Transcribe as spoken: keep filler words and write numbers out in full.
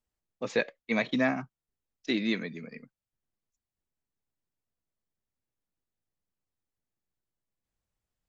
O sea, imagina, sí, dime, dime, dime.